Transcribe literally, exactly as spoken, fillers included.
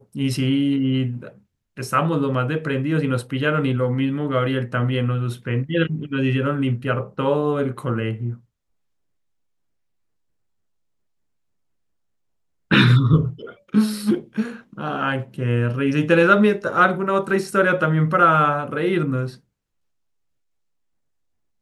Y sí, estábamos lo más deprendidos y nos pillaron y lo mismo Gabriel también, nos suspendieron y nos hicieron limpiar todo el colegio. Ay, qué risa. ¿Y tenés también alguna otra historia también para reírnos?